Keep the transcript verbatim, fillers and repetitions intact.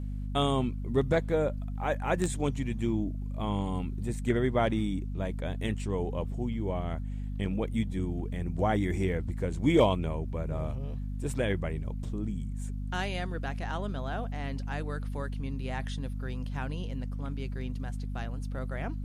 Um, Rebecca, I, I just want you to do, um, just give everybody like an intro of who you are and what you do and why you're here, because we all know, but uh, mm-hmm. just let everybody know, please. I am Rebecca Alamillo, and I work for Community Action of Greene County in the Columbia Green Domestic Violence Program.